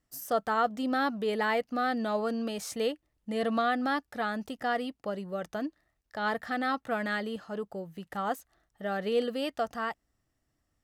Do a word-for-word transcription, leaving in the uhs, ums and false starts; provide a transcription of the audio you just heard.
शताब्दीमा बेलायतमा नवोन्मेषले निर्माणमा क्रान्तिकारी परिवर्तन, कारखाना प्रणालीहरूको विकास र रेलवे तथा